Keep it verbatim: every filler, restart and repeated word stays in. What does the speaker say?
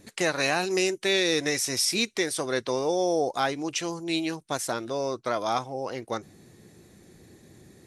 que realmente necesiten, sobre todo hay muchos niños pasando trabajo en cuanto